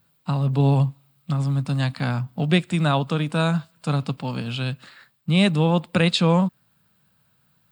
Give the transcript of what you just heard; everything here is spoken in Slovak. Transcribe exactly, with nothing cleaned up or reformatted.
alebo nazveme to nejaká objektívna autorita, ktorá to povie, že nie je dôvod, prečo